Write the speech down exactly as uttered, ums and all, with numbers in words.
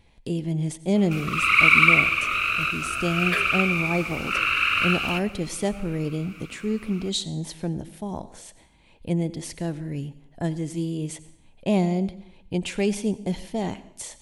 Even his enemies admit that he stands unrivaled in the art of separating the true conditions from the false, in the discovery of disease, and in tracing effects